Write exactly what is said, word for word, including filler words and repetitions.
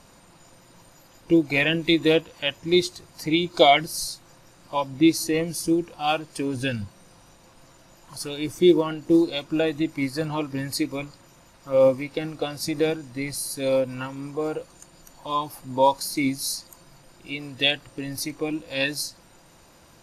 to guarantee that at least three cards of the same suit are chosen. So if we want to apply the pigeonhole principle, uh, we can consider this uh, number of boxes in that principle as